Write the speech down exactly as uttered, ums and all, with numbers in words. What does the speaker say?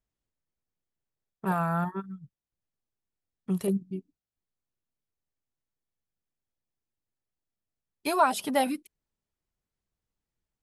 Ah, entendi. Eu acho que deve.